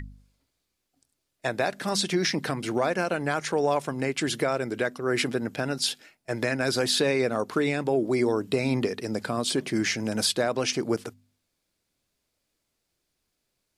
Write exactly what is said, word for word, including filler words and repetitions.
And that Constitution comes right out of natural law from nature's God in the Declaration of Independence. And then, as I say in our preamble, we ordained it in the Constitution and established it with the